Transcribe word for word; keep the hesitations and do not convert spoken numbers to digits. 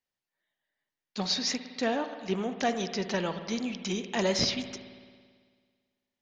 Dans ce secteur, les montagnes étaient alors dénudées à la suite